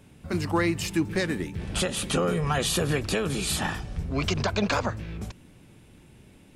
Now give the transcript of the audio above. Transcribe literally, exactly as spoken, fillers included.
Weapons grade stupidity. Just doing my civic duty, sir. We can duck and cover.